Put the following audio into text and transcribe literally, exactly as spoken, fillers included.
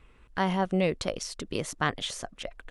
I have no taste to be a Spanish subject.